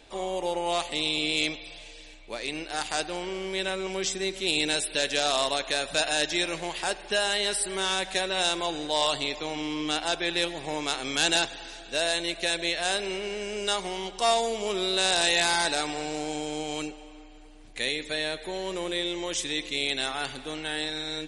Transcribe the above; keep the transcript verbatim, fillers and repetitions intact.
غفور رحيم وإن أحد من المشركين استجارك فأجره حتى يسمع كلام الله ثم أبلغه مأمنه ذلك بأنهم قوم لا يعلمون كيف يكون للمشركين عهد عند